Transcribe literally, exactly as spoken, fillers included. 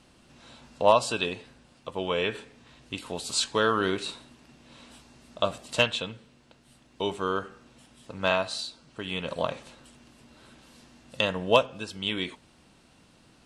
velocity of a wave equals the square root of the tension over the mass per unit length. And what this mu equals